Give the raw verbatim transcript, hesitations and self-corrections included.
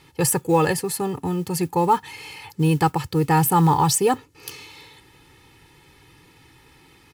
jossa kuolleisuus on, on tosi kova, niin tapahtui tämä sama asia.